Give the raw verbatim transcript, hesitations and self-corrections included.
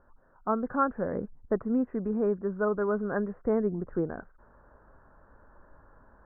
On the contrary, that Dmitri behaved as though there was an understanding between us.